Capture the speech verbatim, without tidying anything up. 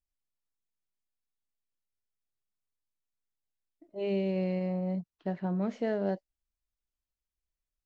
Eh, la famosa,